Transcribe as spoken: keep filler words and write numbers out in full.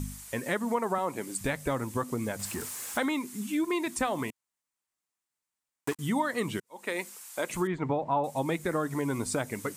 and everyone around him is decked out in Brooklyn Nets gear. I mean, you mean to tell me that you are injured? Okay, that's reasonable. I'll, I'll make that argument in a second. But